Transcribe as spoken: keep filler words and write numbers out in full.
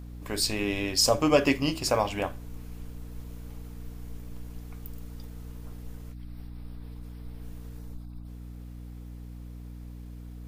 Donc c'est un peu ma technique et ça marche bien.